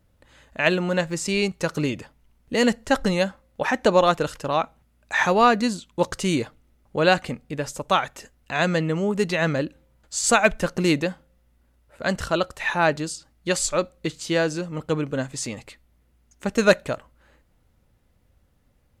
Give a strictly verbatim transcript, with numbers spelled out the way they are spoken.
على المنافسين تقليده، لأن التقنية وحتى براءة الاختراع حواجز وقتية، ولكن إذا استطعت عمل نموذج عمل صعب تقليده فأنت خلقت حاجز يصعب اجتيازه من قبل منافسينك. فتذكر